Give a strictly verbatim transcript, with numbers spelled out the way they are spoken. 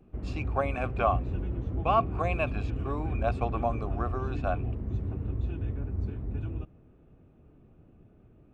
C. Crane have done. Bob Crane and his crew, nestled among the rivers and